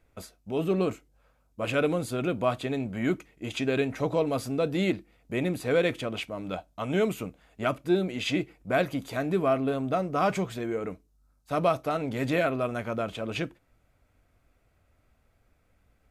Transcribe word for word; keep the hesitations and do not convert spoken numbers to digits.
Bozulur. Başarımın sırrı bahçenin büyük, işçilerin çok olmasında değil, benim severek çalışmamda. Anlıyor musun? Yaptığım işi belki kendi varlığımdan daha çok seviyorum. Sabahtan gece yarılarına kadar çalışıp